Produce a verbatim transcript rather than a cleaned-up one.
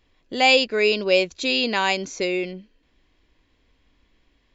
Lay green with g nine soon.